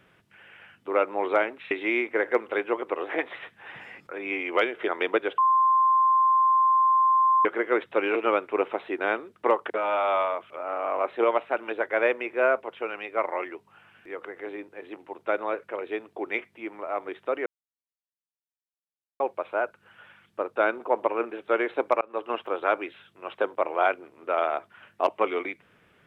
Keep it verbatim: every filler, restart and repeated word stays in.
durant molts anys, llegir crec que amb tretze o catorze anys. I bueno, finalment vaig estar... Jo crec que la història és una aventura fascinant, però que eh, la seva vessant més acadèmica pot ser una mica rotllo. Jo crec que és, és important que la gent connecti amb, amb la història del passat. Per tant, quan parlem d'història estem parlant dels nostres avis, no estem parlant del Paleolític.